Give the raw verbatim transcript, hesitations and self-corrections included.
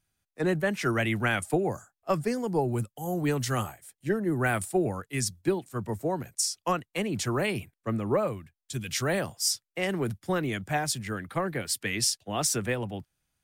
An adventure-ready RAV four. Available with all-wheel drive, your new RAV four is built for performance on any terrain, from the road to the trails. And with plenty of passenger and cargo space, plus available